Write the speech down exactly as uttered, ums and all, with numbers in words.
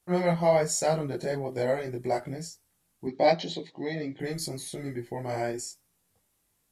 Remember how I sat on the table there in the blackness, with patches of green and crimson swimming before my eyes.